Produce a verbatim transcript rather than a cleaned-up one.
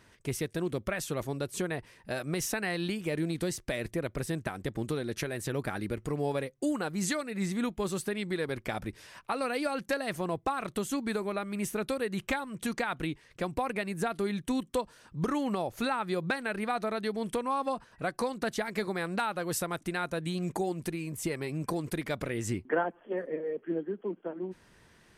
che si è tenuto presso la Fondazione eh, Messanelli, che ha riunito esperti e rappresentanti appunto delle eccellenze locali per promuovere una visione di sviluppo sostenibile per Capri. Allora io al telefono parto subito con l'amministratore di Come to Capri, che ha un po' organizzato il tutto. Bruno Flavio, ben arrivato a Radio Punto Nuovo, raccontaci anche com'è andata questa mattinata di incontri insieme, incontri capresi. Grazie, eh, prima di tutto un saluto